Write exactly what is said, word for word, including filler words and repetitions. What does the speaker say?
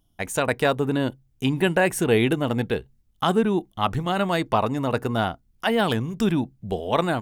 Tax അടയ്ക്കാത്തതിന് income tax raid നടന്നിട്ട് അതൊരു അഭിമാനമായി പറഞ്ഞു നടക്കുന്ന അയാൾ എന്തൊരു ബോറനാ.